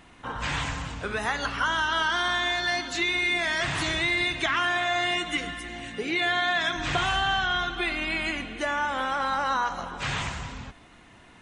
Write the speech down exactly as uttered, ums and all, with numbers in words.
بهالحالة جيت قعدت يم باب الدار